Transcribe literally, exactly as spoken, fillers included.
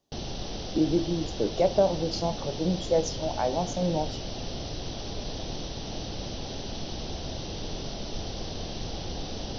Il existe quatorze centres d'initiation à l'enseignement supérieur.